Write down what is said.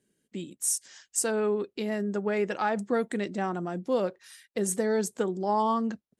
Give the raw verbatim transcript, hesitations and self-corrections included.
beats. So in the way that I've broken it down in my book is there is the long